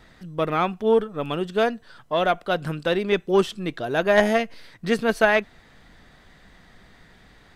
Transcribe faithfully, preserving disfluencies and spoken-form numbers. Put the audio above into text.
बलरामपुर, रामानुजगंज और आपका धमतरी में पोस्ट निकाला गया है, जिसमें सहायक